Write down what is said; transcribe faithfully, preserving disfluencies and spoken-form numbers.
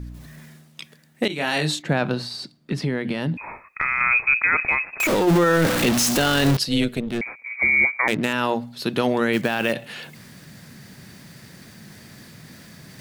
Hey guys, Travis is here again. It's over, it's done, so you can do it right now, so don't worry about it.